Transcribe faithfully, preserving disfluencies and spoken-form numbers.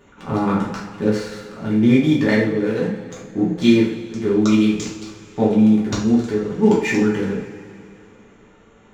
Uh, there's a lady driver who gave the way for me to move the road shoulder.